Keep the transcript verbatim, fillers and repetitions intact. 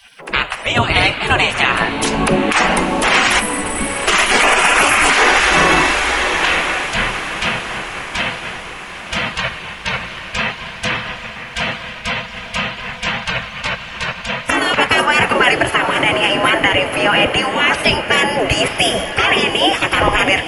V O A Indonesia. Selamat kabar, kembali bersama Dania Iman dari V O A di Washington D C. Kali ini akan menghadirkan